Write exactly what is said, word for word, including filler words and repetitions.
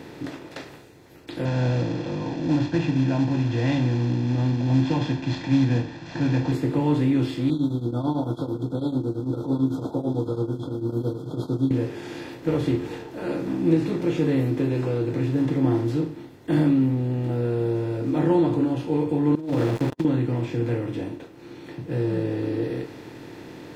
eh, una specie di lampo di genio, non, non so se chi scrive crede a queste cose, io sì, no, insomma dipende, mi racconto comodo, questo dire, però sì, eh, nel tour precedente, del, del precedente romanzo, ehm, a Roma conosco, ho, ho l'onore, la fortuna di conoscere Dario Argento. Eh,